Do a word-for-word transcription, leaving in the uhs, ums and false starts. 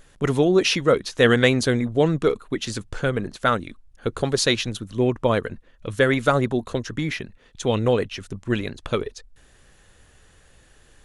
But of all that she wrote, there remains only one book which is of permanent value. Her conversations with Lord Byron, a very valuable contribution to our knowledge of the brilliant poet.